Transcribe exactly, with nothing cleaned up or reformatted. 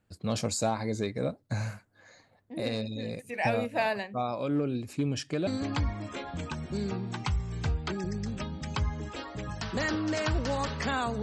اتناشر ساعة حاجة زي كده آآ كتير ف أوي فعلًا. فأقول له اللي في مشكلة إمم، إمم. Let me walk out